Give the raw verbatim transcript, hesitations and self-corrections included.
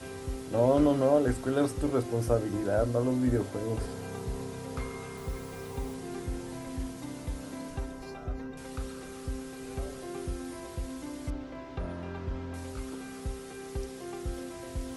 No, no, no, la escuela es tu responsabilidad, no los videojuegos.